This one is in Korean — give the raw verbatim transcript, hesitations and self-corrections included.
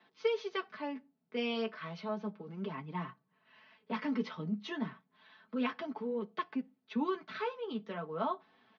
새 시작할 때 가셔서 보는 게 아니라 약간 그 전주나 뭐 약간 그 딱 그 좋은 타이밍이 있더라고요.